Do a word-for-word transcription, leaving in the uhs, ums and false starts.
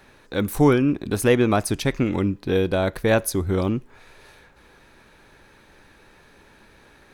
empfohlen, das Label mal zu checken und äh, da quer zu hören.